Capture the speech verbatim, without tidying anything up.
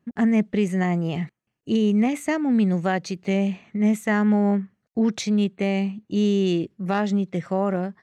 а не признание. И не само минувачите, не само учените и важните хора